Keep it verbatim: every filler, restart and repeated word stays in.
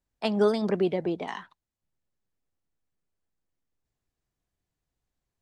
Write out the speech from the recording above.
angle yang berbeda-beda.